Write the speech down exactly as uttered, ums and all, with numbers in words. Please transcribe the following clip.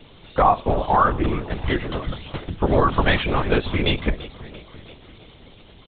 Gospel R and B Infusion. For more information on this unique